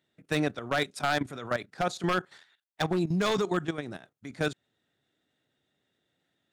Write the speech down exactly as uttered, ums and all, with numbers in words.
thing at the right time for the right customer. And we know that we're doing that because